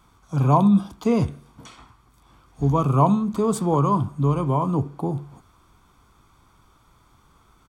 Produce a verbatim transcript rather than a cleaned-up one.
ram til. Hun var ram til å svare, da det var noe